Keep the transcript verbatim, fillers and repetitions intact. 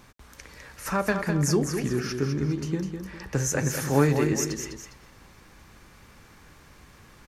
Fabian kann so viele Stimmen imitieren, dass es eine Freude ist.